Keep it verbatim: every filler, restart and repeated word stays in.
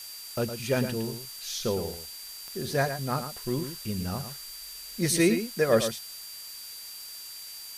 a gentle soul. Is that not proof enough? You see, there are